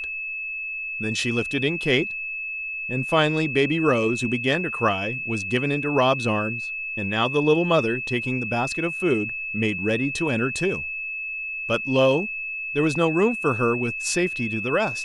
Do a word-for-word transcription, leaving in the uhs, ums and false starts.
stopped. Then she lifted in Kate, and finally baby Rose, who began to cry, was given into Rob's arms, and now the little mother, taking the basket of food, made ready to enter too. But lo, there was no room for her with safety to the rest.